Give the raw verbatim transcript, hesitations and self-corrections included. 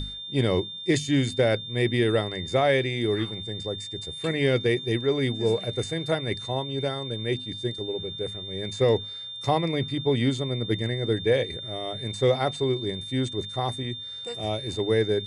you know, issues that may be around anxiety or even things like schizophrenia. They, they really will, at the same time they calm you down, they make you think a little bit differently. And so commonly people use them in the beginning of their day. Uh, and so absolutely, infused with coffee uh, is a way that